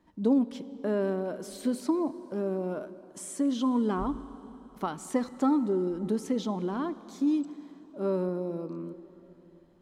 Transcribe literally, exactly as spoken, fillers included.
Donc, euh, ce sont euh, ces gens-là, enfin certains de, de ces gens-là qui, euh,